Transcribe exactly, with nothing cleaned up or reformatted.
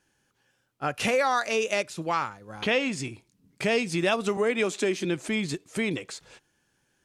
Uh, K R A X Y, right? K Z. K Z. That was a radio station in Phoenix.